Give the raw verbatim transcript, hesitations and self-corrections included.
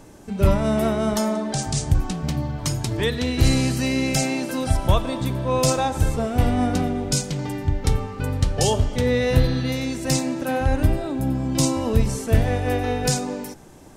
Felizes os pobres de coração, porque eles entrarão nos céus.